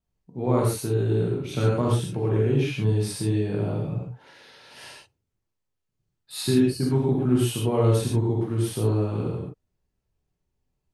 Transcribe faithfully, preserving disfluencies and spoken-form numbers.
Ouais, c'est je dirais pas c'est pour les riches, mais c'est, heu c'est c'est beaucoup plus voilà, c'est beaucoup plus, heu